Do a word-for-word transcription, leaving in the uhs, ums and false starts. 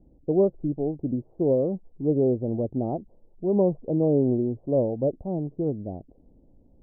The work people, to be sure, riggers and what not, were most annoyingly slow, but time cured that.